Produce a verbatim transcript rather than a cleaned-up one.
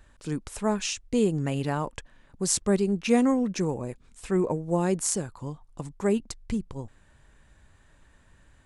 Loop thrush, being made out, was spreading general joy through a wide circle of great people.